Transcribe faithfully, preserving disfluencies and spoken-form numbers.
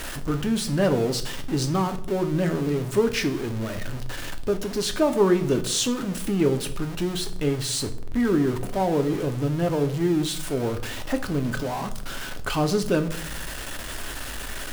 Reduced nettles is not ordinarily a virtue in land, but the discovery that certain fields produce a superior quality of the nettle used for heckling cloth causes them